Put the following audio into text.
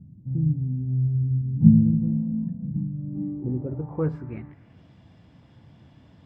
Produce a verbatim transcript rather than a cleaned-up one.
Then you go to the chorus again.